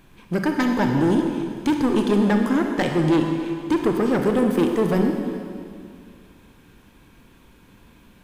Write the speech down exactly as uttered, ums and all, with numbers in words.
Và các ban quản lý tiếp thu ý kiến đóng góp tại hội nghị, tiếp tục phối hợp với đơn vị tư vấn